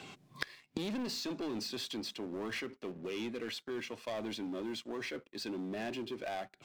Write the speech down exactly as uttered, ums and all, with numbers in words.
Even the simple insistence to worship the way that our spiritual fathers and mothers worshiped is an imaginative act